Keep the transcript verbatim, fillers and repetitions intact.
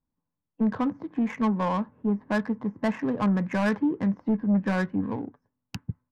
In constitutional law, he has focused especially on majority and supermajority rules.